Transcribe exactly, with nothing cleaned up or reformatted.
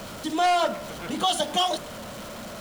Because the council